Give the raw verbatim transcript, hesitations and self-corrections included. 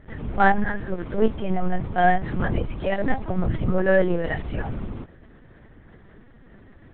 Juan Azurduy tiene una espada en su mano izquierda como símbolo de liberación.